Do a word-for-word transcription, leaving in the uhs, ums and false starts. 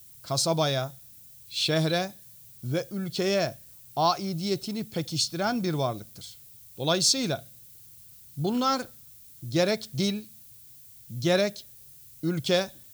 kasabaya, şehre ve ülkeye aidiyetini pekiştiren bir varlıktır. Dolayısıyla bunlar gerek dil, gerek ülke,